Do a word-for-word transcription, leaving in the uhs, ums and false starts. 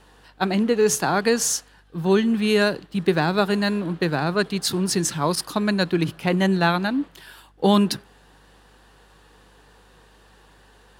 Am Ende des Tages wollen wir die Bewerberinnen und Bewerber, die zu uns ins Haus kommen, natürlich kennenlernen und